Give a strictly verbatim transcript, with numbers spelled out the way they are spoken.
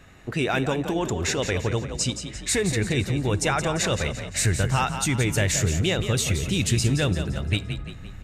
可以安装多种设备或者武器，甚至可以通过加装设备，使得它具备在水面和雪地执行任务的能力。